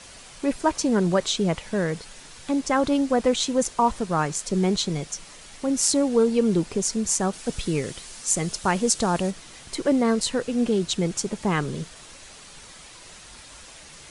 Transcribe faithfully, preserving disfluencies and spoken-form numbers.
reflecting on what she had heard, and doubting whether she was authorized to mention it, when Sir William Lucas himself appeared, sent by his daughter to announce her engagement to the family.